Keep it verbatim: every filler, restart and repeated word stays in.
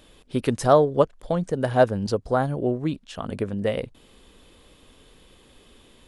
He can tell what point in the heavens a planet will reach on a given day.